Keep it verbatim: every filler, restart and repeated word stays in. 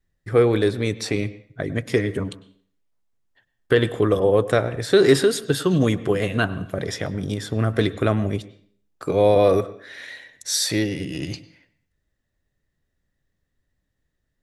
Hijo de Will Smith, sí, ahí me quedé yo. Peliculota, eso, eso es, eso es muy buena, me parece a mí, es una película muy God, sí.